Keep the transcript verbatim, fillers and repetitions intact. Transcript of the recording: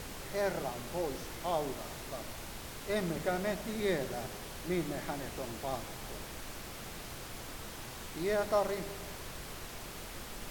Herran pois haudasta, emmekä me tiedä, minne hänet on pantu. Pietari